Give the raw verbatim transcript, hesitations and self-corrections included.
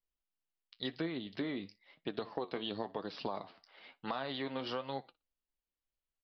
«Іди, йди», – підохотив його Борислав. «Має юну жону